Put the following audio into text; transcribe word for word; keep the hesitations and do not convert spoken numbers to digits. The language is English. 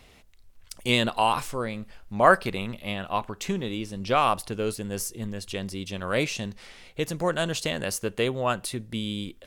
in offering marketing and opportunities and jobs to those in this in this Gen Z generation, it's important to understand this, that they want to be